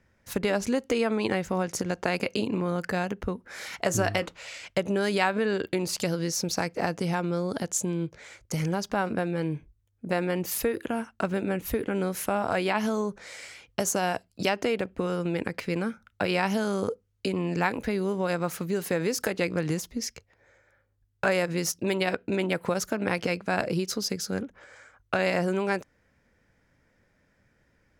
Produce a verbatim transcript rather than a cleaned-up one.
For det er også lidt det, jeg mener i forhold til, at der ikke er én måde at gøre det på. Altså, mm. at, at noget, jeg vil ønske, jeg havde vidst, som sagt, er det her med, at sådan, det handler også bare om, hvad man, hvad man føler, og hvem man føler noget for. Og jeg havde, altså, jeg dater både mænd og kvinder, og jeg havde en lang periode, hvor jeg var forvirret, for jeg vidste godt, at jeg ikke var lesbisk. Og jeg vidste, men jeg, men jeg kunne også godt mærke, at jeg ikke var heteroseksuel. Og jeg havde nogle gange